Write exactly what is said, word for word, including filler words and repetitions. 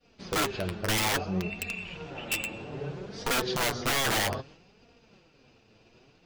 srećan praznik, srećna slava.